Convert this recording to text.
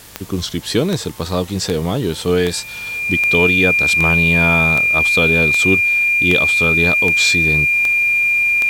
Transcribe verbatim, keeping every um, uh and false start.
circunscripciones el pasado quince de mayo. Eso es Victoria, Tasmania, Australia del Sur y Australia Occidental.